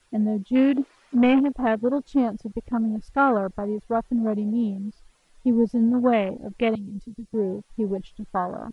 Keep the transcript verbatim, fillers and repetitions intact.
and though Jude may have had little chance of becoming a scholar by these rough and ready means, he was in the way of getting into the groove he wished to follow.